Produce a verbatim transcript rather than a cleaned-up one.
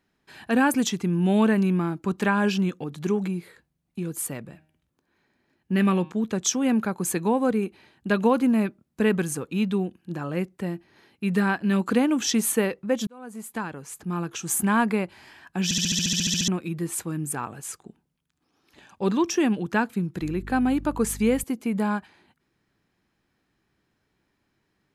različitim moranjima, potražnji od drugih i od sebe. Nemalo puta čujem kako se govori da godine prebrzo idu, da lete i da, ne okrenuvši se, već dolazi starost, malakšu snage, a žno ide svojem zalasku. Odlučujem u takvim prilikama ipak osvijestiti da